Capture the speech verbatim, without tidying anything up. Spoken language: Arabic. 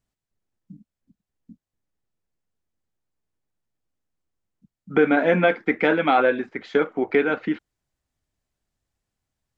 بما انك تتكلم على الاستكشاف وكده، في